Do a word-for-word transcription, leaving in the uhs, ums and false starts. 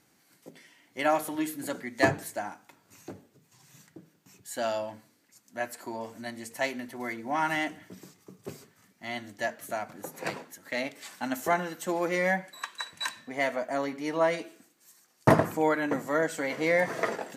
It also loosens up your depth stop. So, that's cool. And then just tighten it to where you want it. And the depth stop is tight, okay? On the front of the tool here, we have an L E D light. Forward and reverse right here.